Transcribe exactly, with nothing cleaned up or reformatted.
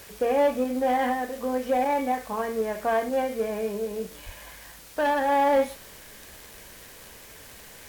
Sėdi mergužėlė, ko nieko neveik. Pas